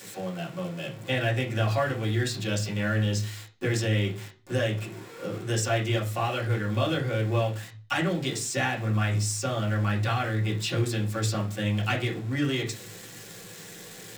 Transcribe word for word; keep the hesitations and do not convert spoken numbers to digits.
in that moment. And I think the heart of what you're suggesting, Aaron, is there's a like uh, this idea of fatherhood or motherhood. Well, I don't get sad when my son or my daughter get chosen for something. I get really excited